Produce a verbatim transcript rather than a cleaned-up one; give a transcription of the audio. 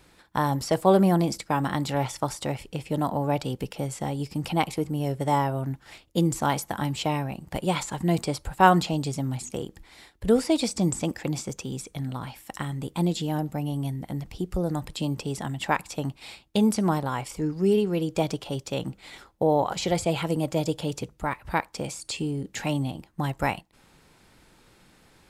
Um, so follow me on Instagram at Angela S. Foster if, if you're not already, because uh, you can connect with me over there on insights that I'm sharing. But yes, I've noticed profound changes in my sleep, but also just in synchronicities in life and the energy I'm bringing and, and the people and opportunities I'm attracting into my life through really, really dedicating, or should I say having a dedicated pra- practice to training my brain.